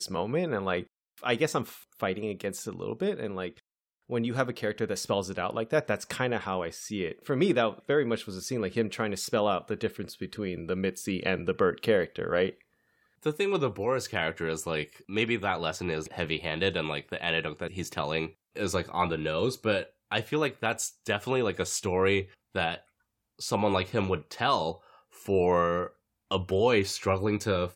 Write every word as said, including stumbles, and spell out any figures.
moment. And like, I guess I'm fighting against it a little bit. And like, when you have a character that spells it out like that, that's kind of how I see it. For me, that very much was a scene like him trying to spell out the difference between the Mitzi and the Bert character, right? The thing with the Boris character is like, maybe that lesson is heavy-handed and like the anecdote that he's telling is like on the nose, but I feel like that's definitely like a story that someone like him would tell for a boy struggling to